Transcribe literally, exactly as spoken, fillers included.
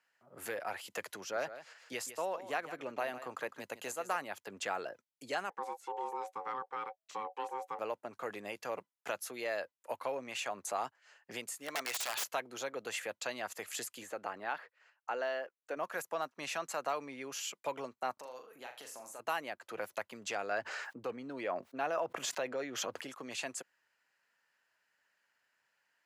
w architekturze, jest to, jak wyglądają konkretnie takie zadania w tym dziale. Ja na pozycji Business Developer czy Business Development Coordinator pracuję około miesiąca, więc nie mam jeszcze aż tak dużego doświadczenia w tych wszystkich zadaniach, ale ten okres ponad miesiąca dał mi już pogląd na to, jakie są zadania, które w takim dziale dominują. No ale oprócz tego już od kilku miesięcy